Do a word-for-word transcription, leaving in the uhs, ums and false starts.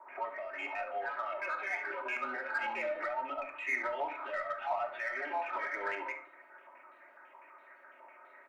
body at all times. In the realm of two roles, there are five variants for your reading.